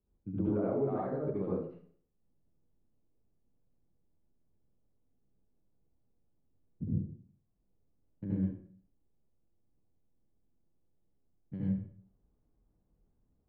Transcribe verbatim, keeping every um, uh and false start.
دول اول عجبك دلوقتي؟ مم. مم.